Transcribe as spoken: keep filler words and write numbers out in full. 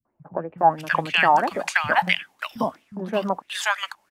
Står det kvar när man kommer klara det? Ja. Mm. Du tror att man